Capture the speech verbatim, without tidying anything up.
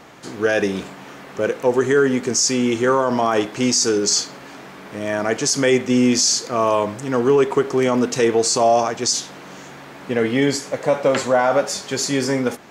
ready. But over here you can see, here are my pieces, and I just made these um, you know, really quickly on the table saw. I just you know used I cut those rabbets just using the